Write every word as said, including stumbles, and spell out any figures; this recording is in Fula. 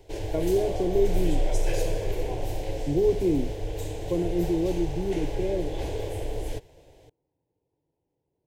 kam yeeso leydi mbootiri kono indi waɗi duuɗe keewe